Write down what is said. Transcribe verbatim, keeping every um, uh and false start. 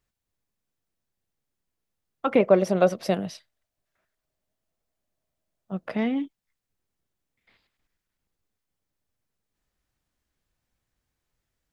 Ok, ¿cuáles son las opciones? Ok.